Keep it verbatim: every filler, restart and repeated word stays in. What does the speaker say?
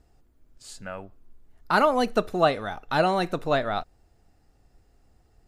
Snow. I don't like the polite route. I don't like the polite route.